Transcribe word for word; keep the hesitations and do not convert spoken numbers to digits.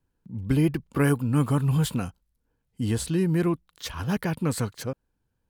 Blade प्रयोग नगर्नुहोस् न। यसले मेरो छाला काट्न सक्छ।